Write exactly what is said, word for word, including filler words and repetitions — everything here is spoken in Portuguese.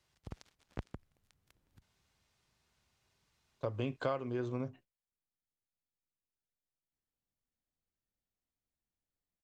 Tá bem caro mesmo, né?